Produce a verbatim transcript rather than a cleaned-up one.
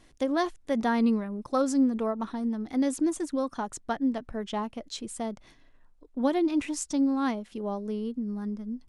They left the dining room, closing the door behind them, and as Missus Wilcox buttoned up her jacket, she said, "What an interesting life you all lead in London.